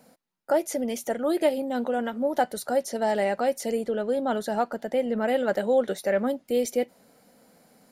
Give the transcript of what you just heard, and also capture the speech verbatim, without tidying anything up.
Kaitseminister Luige hinnangul annab muudatus Kaitseväele ja Kaitseliidule võimaluse hakata tellima relvade hooldust ja remonti Eesti et-